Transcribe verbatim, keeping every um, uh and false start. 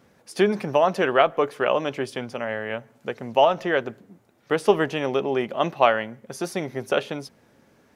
Students can volunteer to wrap books for elementary students in our area. They can volunteer at the Bristol, Virginia Little League umpiring, assisting in concessions,